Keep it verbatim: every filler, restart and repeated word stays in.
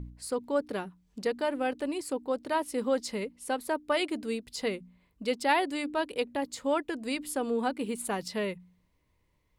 Socotra, जकर वर्तनी Socotra सेहो छै, सबसँ पैघ द्वीप छै, जे चारि द्वीपक एकटा छोट द्वीप समूहक हिस्सा छै।